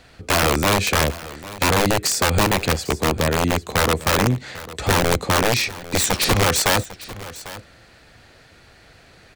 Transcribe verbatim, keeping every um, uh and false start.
دوازده شب برای یک صاحب کسب و کار، برای یک کارآفرین، تایم کارش بیست و چهار ساعت